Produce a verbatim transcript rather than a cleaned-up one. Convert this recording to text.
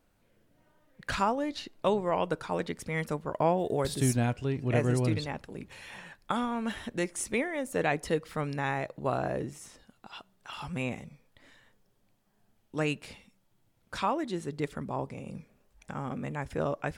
college overall, the college experience overall, or student the, athlete, whatever as a it was. Student athlete. Um, the experience that I took from that was, oh man, like college is a different ball game. Um, and I feel, I